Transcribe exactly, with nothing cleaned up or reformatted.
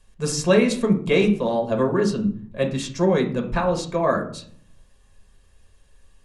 The slaves from Gathol have arisen and destroyed the palace guards.